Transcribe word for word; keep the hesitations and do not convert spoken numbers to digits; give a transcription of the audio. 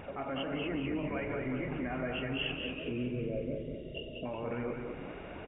आप ऐसा कीजिए न्यू अप्लाई कर दीजिए, नया लाइसेंस और